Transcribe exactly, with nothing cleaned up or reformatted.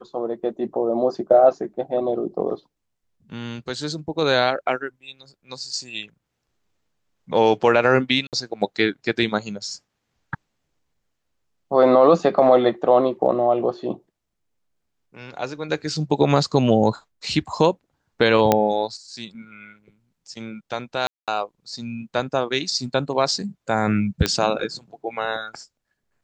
sobre qué tipo de música hace, qué género y todo eso. Mm, pues es un poco de R and B, no, sé no sé si... O por R and B, no sé como qué, qué te imaginas. Pues no lo sé, como electrónico, ¿no? Algo así. Mm, haz de cuenta que es un poco más como hip hop, pero sin, sin tanta, sin tanta bass, sin tanto base, tan pesada. Es un poco más.